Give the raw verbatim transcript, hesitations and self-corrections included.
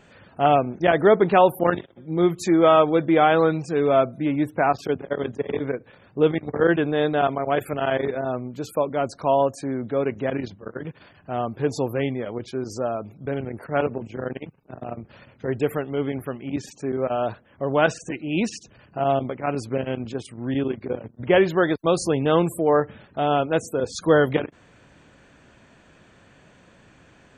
Um, yeah, I grew up in California, moved to uh, Whidbey Island to uh, be a youth pastor there with Dave at Living Word. And then uh, my wife and I um, just felt God's call to go to Gettysburg, um, Pennsylvania, which has uh, been an incredible journey. Um, very different moving from east to, uh, or west to east. Um, but God has been just really good. Gettysburg is mostly known for, um, that's the square of Gettysburg.